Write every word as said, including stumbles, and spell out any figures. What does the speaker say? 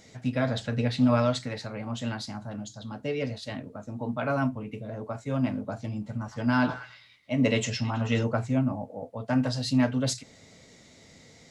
prácticas, las prácticas innovadoras que desarrollamos en la enseñanza de nuestras materias, ya sea en educación comparada, en política de educación, en educación internacional, en derechos humanos y educación o, o, o tantas asignaturas que